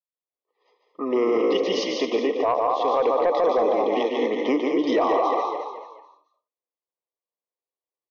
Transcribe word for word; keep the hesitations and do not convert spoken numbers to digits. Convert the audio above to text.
Le déficit de l'État sera de quatre-vingt-deux virgule deux milliards.